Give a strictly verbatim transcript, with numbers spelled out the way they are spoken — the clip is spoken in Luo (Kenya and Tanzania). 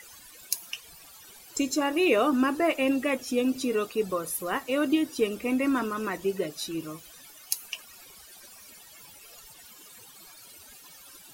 Tich ariyo, ma be en ga chieng' chiro Kiboswa, e odiechieng' kende ma mama dhiga chiro.